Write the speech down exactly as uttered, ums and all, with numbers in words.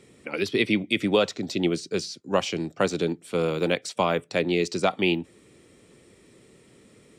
No, this, if he if he were to continue as, as Russian president for the next five, ten years, does that mean